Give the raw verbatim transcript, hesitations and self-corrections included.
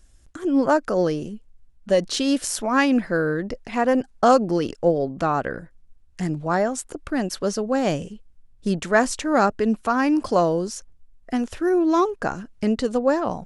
Unluckily, the chief swineherd had an ugly old daughter, and whilst the prince was away, he dressed her up in fine clothes and threw Lanka into the well.